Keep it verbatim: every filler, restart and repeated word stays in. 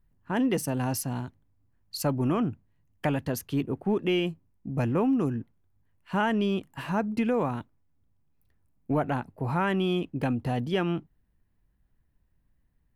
hannde Salasa. Sabu non, kala taskiiɗo kuuɗe ba lomnol haani habdilowa waɗa ko haani ngam taa ndiyam